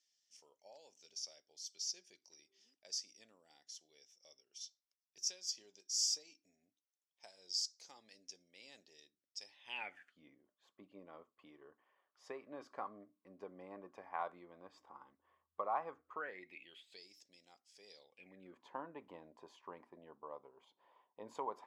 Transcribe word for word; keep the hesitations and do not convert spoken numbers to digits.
for all of the disciples specifically as he interacts with others. It says here that Satan has come and demanded to have you. Speaking of Peter, Satan has come and demanded to have you in this time. But I have prayed that your faith may not fail, and when you have turned again to strengthen your brothers. And so what's